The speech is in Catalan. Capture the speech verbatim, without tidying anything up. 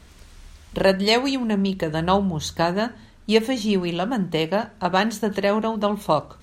Ratlleu-hi una mica de nou moscada i afegiu-hi la mantega abans de treure-ho del foc.